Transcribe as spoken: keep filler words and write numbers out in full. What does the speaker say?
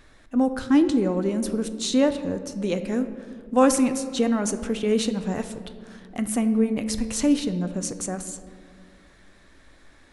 A more kindly audience would have cheered her to the echo, voicing its generous appreciation of her effort and sanguine expectation of her success.